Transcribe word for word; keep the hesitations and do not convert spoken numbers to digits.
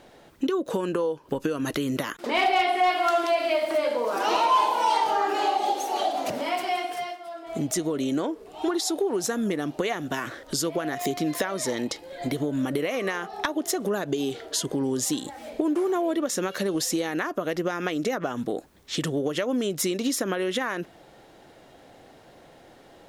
ndi ukhondo popewa matenda. Mdziko lino muli sukulu za mmera mpoyamba zokwana thirteen thousand ndipo m'madera ena akutsegulabe sukuluzi. Unduna woti pasamakhale kusiyana pakati pa amayi ndi abambo, chitukuko cha kumidzi ndi chisamaliro cha anthu